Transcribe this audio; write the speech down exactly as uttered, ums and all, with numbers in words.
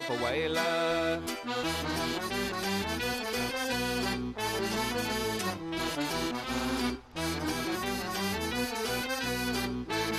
away, love.